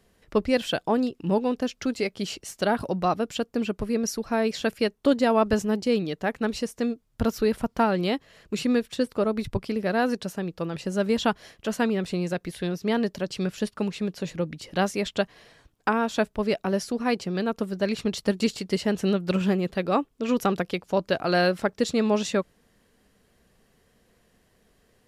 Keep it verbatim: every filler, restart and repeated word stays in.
Po pierwsze, oni mogą też czuć jakiś strach, obawę przed tym, że powiemy, słuchaj, szefie, to działa beznadziejnie, tak? Nam się z tym pracuje fatalnie, musimy wszystko robić po kilka razy, czasami to nam się zawiesza, czasami nam się nie zapisują zmiany, tracimy wszystko, musimy coś robić raz jeszcze. A szef powie, ale słuchajcie, my na to wydaliśmy czterdzieści tysięcy na wdrożenie tego, rzucam takie kwoty, ale faktycznie może się